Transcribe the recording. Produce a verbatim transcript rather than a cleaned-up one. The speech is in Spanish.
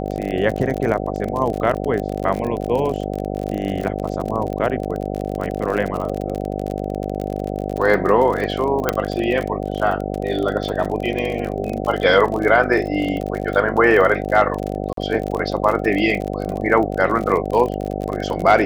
Si ella quiere que la pasemos a buscar, pues vamos los dos y las pasamos a buscar y pues no hay problema, la verdad. Pues bro, eso me parece bien porque, o sea, la casa campo tiene un parqueadero muy grande y pues yo también voy a llevar el carro. Entonces, por esa parte bien, podemos ir a buscarlo entre los dos porque son varios.